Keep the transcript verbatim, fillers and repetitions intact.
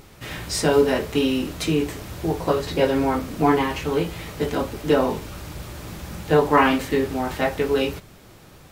so that the teeth will close together more more naturally, that they'll they'll they'll grind food more effectively.